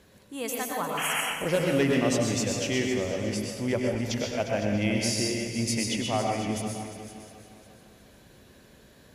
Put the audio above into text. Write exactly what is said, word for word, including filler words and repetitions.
e estaduais. O projeto de lei de nossa iniciativa institui a política catarinense de incentivo à agroindústria.